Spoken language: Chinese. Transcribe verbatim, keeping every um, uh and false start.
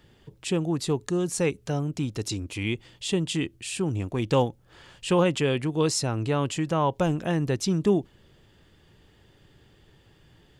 证物就搁在当地的警局，甚至数年未动。受害者如果想要知道办案的进度，